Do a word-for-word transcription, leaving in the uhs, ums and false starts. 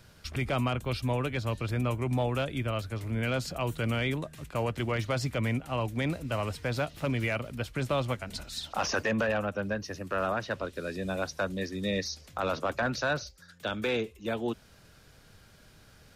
Explica Marcos Moura, que és el president del grup Moura i de les gasolineres Autonoil, que ho atribueix bàsicament a l'augment de la despesa familiar després de les vacances. A setembre hi ha una tendència sempre a la baixa perquè la gent ha gastat més diners a les vacances. També hi ha hagut